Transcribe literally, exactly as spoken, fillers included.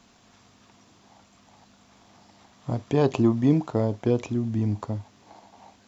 опять любимка опять любимка